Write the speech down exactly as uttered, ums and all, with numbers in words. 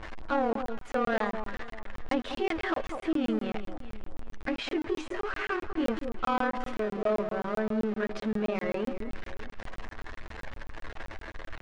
Oh, Zora, I can't help seeing it. I should be so happy if Arthur Lovell and you were to marry.